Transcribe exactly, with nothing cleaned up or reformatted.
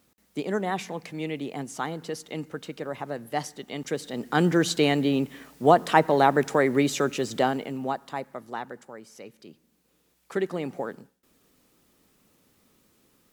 The international community and scientists in particular have a vested interest in understanding what type of laboratory research is done and what type of laboratory safety. Critically important.